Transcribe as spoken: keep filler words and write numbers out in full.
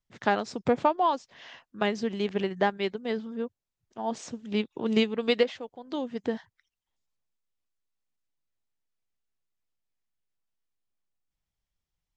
Ficaram super famosos. Mas o livro, ele dá medo mesmo, viu? Nossa, o, li- o livro me deixou com dúvida.